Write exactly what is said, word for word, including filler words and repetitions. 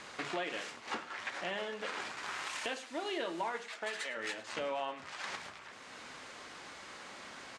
inflate it. And that's really a large print area, so um,